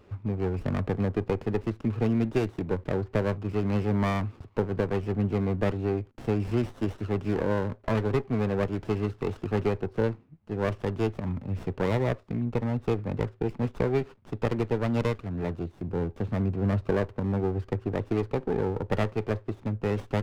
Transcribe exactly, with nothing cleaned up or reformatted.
mówię, że na pewno tutaj przede wszystkim chronimy dzieci, bo ta ustawa w dużej mierze ma spowodować, że będziemy bardziej przejrzyści, jeśli chodzi o algorytmy, będą bardziej przejrzyste, jeśli chodzi o to, co zwłaszcza dzieciom się pojawia w tym internecie, w mediach społecznościowych, czy targetowanie reklam dla dzieci, bo czasami dwunastolatkom mogą wyskakiwać i wyskakują operacje plastyczne też, tak,